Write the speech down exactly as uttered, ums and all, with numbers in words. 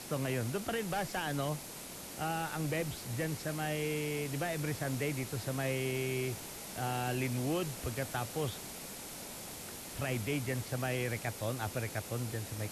So ngayon, doon pa rin ba sa ano, uh, ang Bebs dyan sa may, di ba every Sunday dito sa may uh, Linwood, pagkatapos Friday dyan sa may Recaton, Upper Recaton dyan sa may